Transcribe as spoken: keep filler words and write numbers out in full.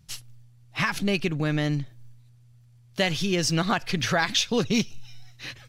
half-naked women that he is not contractually